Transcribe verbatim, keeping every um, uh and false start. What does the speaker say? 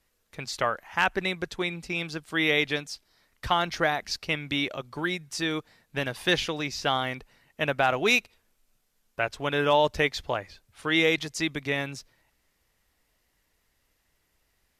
can start happening between teams of free agents. Contracts can be agreed to, then officially signed in about a week. That's when it all takes place. Free agency begins.